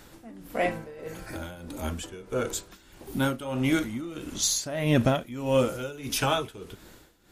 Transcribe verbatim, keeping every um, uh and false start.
And Fran Bird. And I'm Stuart Burks. Now, Don, you, you were saying about your early childhood.